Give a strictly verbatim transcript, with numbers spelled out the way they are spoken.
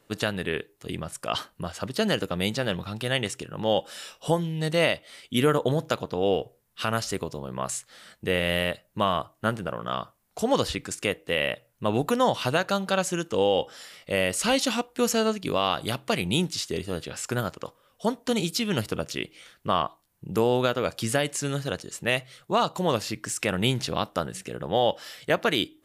ブチャンネルと言いますか、まあサブチャンネルとかメインチャンネルも関係ないんですけれども、本音でいろいろ思ったことを話していこうと思います。で、まあ、なんて言うんだろうな。コモド シックスケー って、まあ僕の肌感からすると、えー、最初発表された時は、やっぱり認知している人たちが少なかったと。本当に一部の人たち、まあ、動画とか機材通の人たちですね、はコモド シックスケー の認知はあったんですけれども、やっぱり